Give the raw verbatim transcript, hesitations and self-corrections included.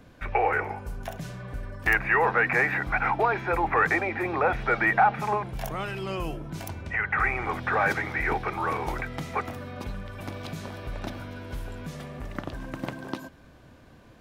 Oil. It's your vacation. Why settle for anything less than the absolute... Running low. You dream of driving the open road, but...